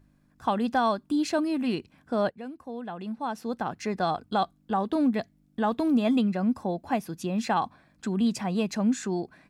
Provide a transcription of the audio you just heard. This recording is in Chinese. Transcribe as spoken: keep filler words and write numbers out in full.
考虑到低生育率和人口老龄化所导致的劳劳动人劳动年龄人口快速减少，主力产业成熟，